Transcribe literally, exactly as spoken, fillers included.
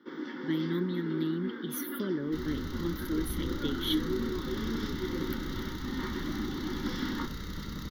Binomial name is followed by control citation.